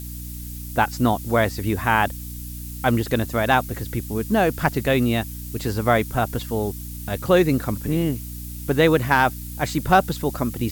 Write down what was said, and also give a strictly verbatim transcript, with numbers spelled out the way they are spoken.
that's not. Whereas if you had, I'm just going to throw it out because people would know, Patagonia, which is a very purposeful uh, clothing company, mm. but they would have actually purposeful companies